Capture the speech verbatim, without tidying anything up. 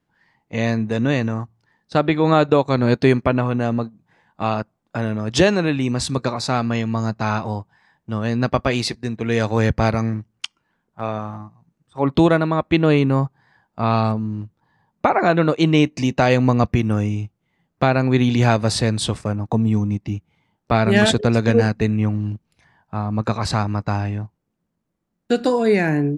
And ano eh, no? Sabi ko nga, Doc, ano, ito yung panahon na mag, uh, ano, no, generally, mas magkakasama yung mga tao. No? And napapaisip din tuloy ako eh, parang uh, sa kultura ng mga Pinoy, no? Um, parang ano, no, innately tayong mga Pinoy, parang we really have a sense of ano community. Parang yeah, gusto talaga natin yung uh, magkakasama tayo. Totoo yan.